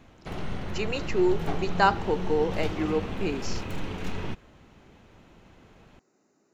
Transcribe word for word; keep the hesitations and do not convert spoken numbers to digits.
Jimmy Choo, Vita Coco and Europace